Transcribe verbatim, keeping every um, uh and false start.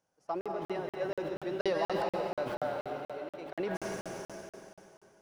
சமீபத்திய தேர்தலுக்கு பிந்தைய வாக்கு எண்ணிக்கை கணிப்பு